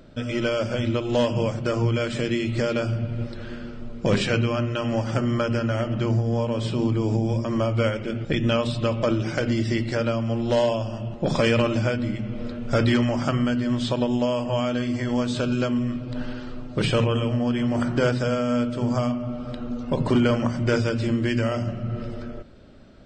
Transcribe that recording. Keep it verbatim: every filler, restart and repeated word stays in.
لا إله إلا الله وحده لا شريك له وأشهد أن محمدا عبده ورسوله أما بعد إن أصدق الحديث كلام الله وخير الهدي هدي محمد صلى الله عليه وسلم وشر الأمور محدثاتها وكل محدثة بدعة